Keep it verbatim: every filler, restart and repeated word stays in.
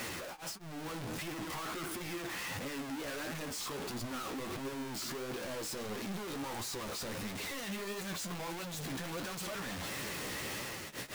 asked me one Peter Parker figure, and yeah, that head sculpt does not look really as good as uh, either of the Marvel Selects, I think. Yeah, and you're next to the Marvel ones, you can put down Spider-Man.